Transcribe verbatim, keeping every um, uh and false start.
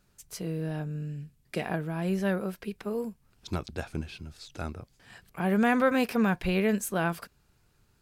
to um, get a rise out of people. It's not the definition of stand-up. I remember making my parents laugh.